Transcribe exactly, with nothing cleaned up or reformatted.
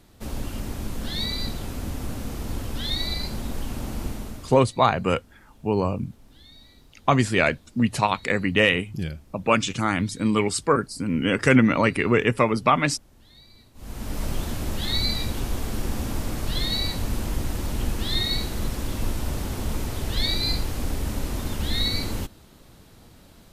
Close by, but we'll um obviously I we talk every day, yeah, a bunch of times in little spurts, and it couldn't have, like if I was by myself.